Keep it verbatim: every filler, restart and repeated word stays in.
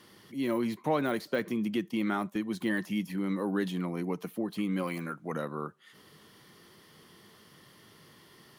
you know, he's probably not expecting to get the amount that was guaranteed to him originally, what the fourteen million or whatever.